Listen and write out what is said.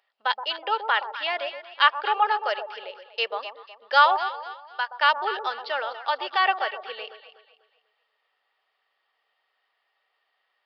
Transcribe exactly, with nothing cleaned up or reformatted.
ବା ଇଣ୍ଡୋ ପାର୍ଥିଆରେ ଆକ୍ରମଣ କରିଥିଲେ ଏବଂ ଗାଓଫ ବା କାବୁଲ ଅଞ୍ଚଳ ଅଧିକାର କରିଥିଲେ।